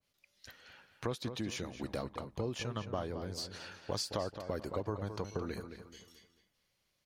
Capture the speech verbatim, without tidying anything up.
Prostitution without compulsion and violence was started by the government of Berlin.